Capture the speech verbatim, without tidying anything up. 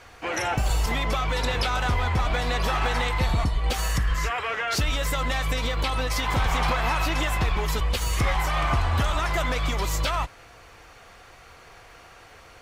Me bopping and bow down when popping and dropping it. She is so nasty in public, she classy, but how she gets able to? Girl, I can make you a star.